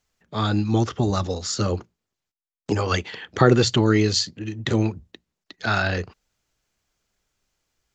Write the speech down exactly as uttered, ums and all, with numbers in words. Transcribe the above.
on multiple levels. So, you know, like part of the story is don't uh,